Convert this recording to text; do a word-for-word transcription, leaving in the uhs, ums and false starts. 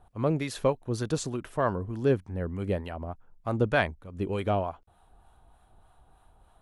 Among these folk was a dissolute farmer who lived near Mugenyama, on the bank of the Oigawa.